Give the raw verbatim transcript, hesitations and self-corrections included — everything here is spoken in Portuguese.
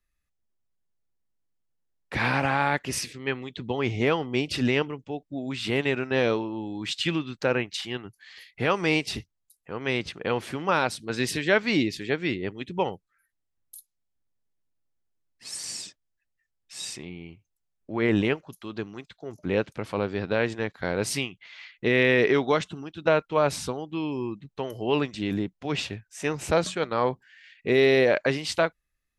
Caraca, esse filme é muito bom e realmente lembra um pouco o gênero, né? O estilo do Tarantino. Realmente, realmente, é um filmaço, mas esse eu já vi, esse eu já vi, é muito bom. S- Sim. O elenco todo é muito completo, pra falar a verdade, né, cara? Assim, é, eu gosto muito da atuação do, do Tom Holland, ele, poxa, sensacional. É, a gente tá.